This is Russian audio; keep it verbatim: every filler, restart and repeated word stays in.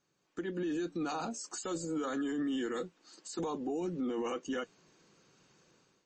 приблизит нас к созданию мира, свободного от ядерного